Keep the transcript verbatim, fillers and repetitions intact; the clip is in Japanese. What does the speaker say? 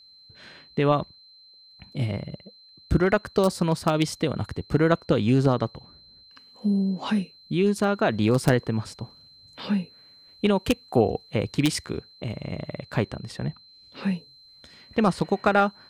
では、えー、プロダクトはそのサービスではなくて、プロダクトはユーザーだと。おー、はい。ユーザーが利用されてますと。はい。いうのを結構、えー、厳しく、えー、書いたんですよね。はい。で、まあそこから、